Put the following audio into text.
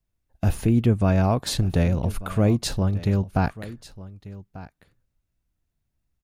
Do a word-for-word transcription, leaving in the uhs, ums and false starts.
A feeder via Oxendale of Great Langdale Back.